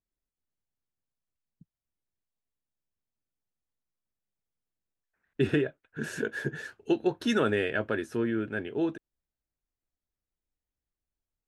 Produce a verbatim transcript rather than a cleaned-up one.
いやいや、お、大きいのはね、やっぱりそういう、何、大手